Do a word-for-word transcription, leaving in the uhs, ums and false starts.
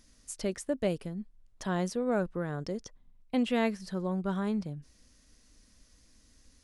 takes the bacon, ties a rope around it, and drags it along behind him.